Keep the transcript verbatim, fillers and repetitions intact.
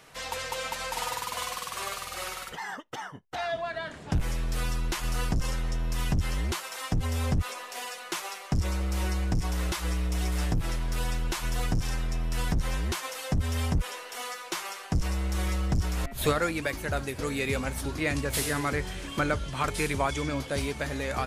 सो यारो ये back side आप देख रहे हो, ये रही हमारी स्कूटी एंड जैसे कि हमारे मतलब भारतीय रिवाजों में होता है, ये पहले